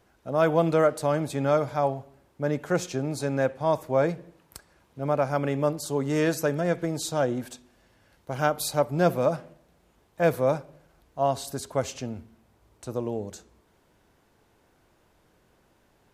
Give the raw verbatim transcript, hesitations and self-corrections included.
And I wonder at times, you know, how many Christians in their pathway, no matter how many months or years they may have been saved, perhaps have never, ever asked this question to the Lord.